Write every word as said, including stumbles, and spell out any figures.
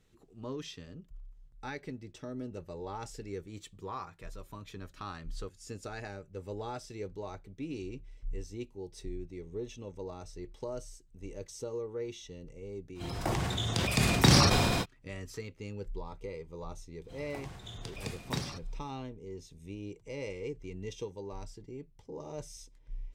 motion, I can determine the velocity of each block as a function of time. So since I have the velocity of block B is equal to the original velocity plus the acceleration A, B. And same thing with block A. Velocity of A as a function of time is V A, the initial velocity, plus